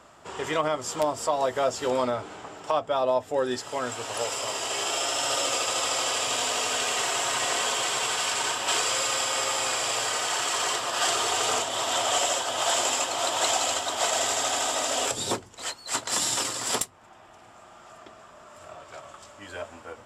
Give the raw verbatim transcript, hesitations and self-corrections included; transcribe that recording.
If you don't have a small saw like us, you'll want to pop out all four of these corners with the hole saw. Use that one better.